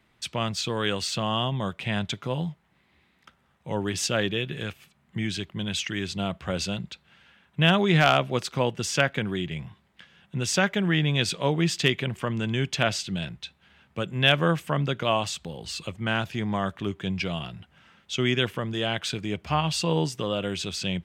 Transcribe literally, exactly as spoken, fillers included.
sponsorial psalm or canticle, or recited if music ministry is not present. Now we have what's called the second reading. And the second reading is always taken from the New Testament, but never from the Gospels of Matthew, Mark, Luke, and John. So either from the Acts of the Apostles, the letters of Saint